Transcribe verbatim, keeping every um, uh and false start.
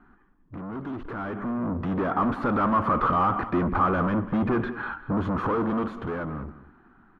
Die Möglichkeiten, die der Amsterdamer Vertrag dem Parlament bietet, müssen voll genutzt werden.